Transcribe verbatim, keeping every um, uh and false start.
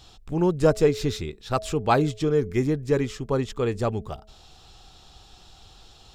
পুনঃযাচাই শেষে সাতশো বাইশ জনের গেজেট জারির সুপারিশ করে জামুকা